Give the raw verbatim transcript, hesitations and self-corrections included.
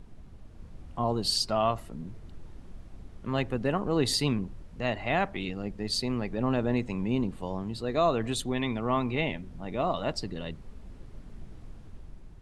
all this stuff, and I'm like, but they don't really seem that happy. Like, they seem like they don't have anything meaningful. And he's like, oh, they're just winning the wrong game. Like, oh, that's a good idea.